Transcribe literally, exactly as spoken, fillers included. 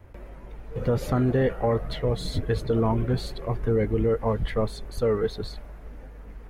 The Sunday Orthros is the longest of the regular Orthros services.